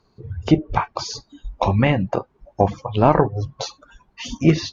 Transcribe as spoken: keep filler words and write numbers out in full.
Kit Buck's command of Larwood is